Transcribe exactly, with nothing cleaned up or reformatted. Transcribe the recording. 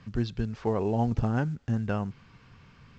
Brisbane for a long time, and um,